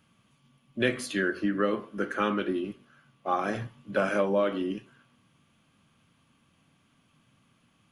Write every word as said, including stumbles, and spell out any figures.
Next year he wrote the comedy I Dialogi.